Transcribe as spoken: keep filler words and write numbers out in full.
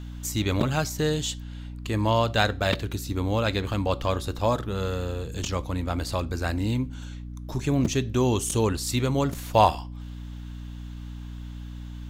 سی بمول هستش که ما در بیت ترک سی بمول اگر بخوایم با تار و ستار اجرا کنیم و مثال بزنیم، کوکمون میشه دو سل سی بمول فا.